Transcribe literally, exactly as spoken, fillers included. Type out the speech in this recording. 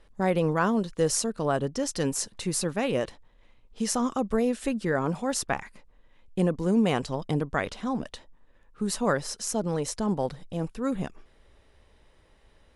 Riding round this circle at a distance to survey it, he saw a brave figure on horseback, in a blue mantle and a bright helmet, whose horse suddenly stumbled and threw him.